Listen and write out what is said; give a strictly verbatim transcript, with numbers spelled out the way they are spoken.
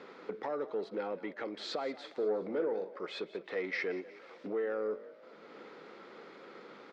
The particles now become sites for mineral precipitation where